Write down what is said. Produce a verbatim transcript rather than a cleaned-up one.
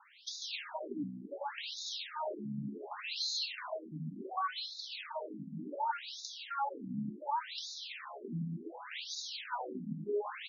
Wow.